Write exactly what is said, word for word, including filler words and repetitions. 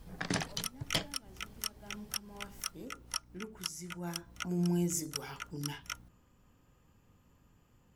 Mukama waffe lukuzibwa mu mwezi gwa kuna.